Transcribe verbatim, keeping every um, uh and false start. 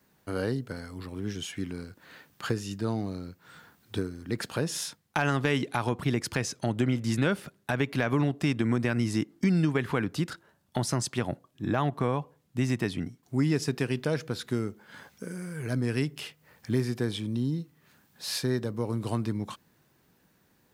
Veil, bah, aujourd'hui je suis le président euh, de l'Express. Alain Veil a repris l'Express en deux mille dix-neuf avec la volonté de moderniser une nouvelle fois le titre en s'inspirant, là encore, des États-Unis. Oui, il y a cet héritage parce que euh, l'Amérique, les États-Unis, c'est d'abord une grande démocratie.